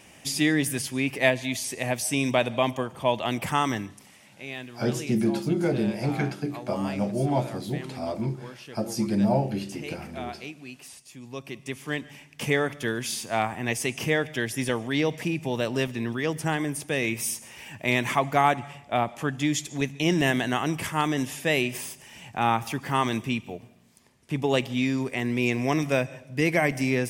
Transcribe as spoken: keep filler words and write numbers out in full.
Als die Betrüger den Enkeltrick bei meiner Oma versucht haben, hat sie genau richtig gehandelt. To look at different characters, uh, and I say characters, these are real people that lived in real time and space, and how God uh, produced within them an uncommon faith uh, through common people. People like you and me. And one of the big ideas